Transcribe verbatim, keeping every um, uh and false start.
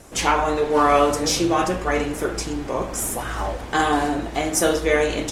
traveling the world, and she wound up writing thirteen books. Wow. Um, and so it was very interesting.